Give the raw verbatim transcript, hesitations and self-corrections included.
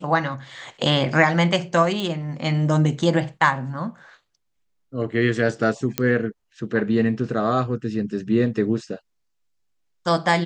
bueno, eh, realmente estoy en, en donde quiero estar, ¿no? Ok, o sea, estás súper, súper bien en tu trabajo, te sientes bien, te gusta. Totalmente.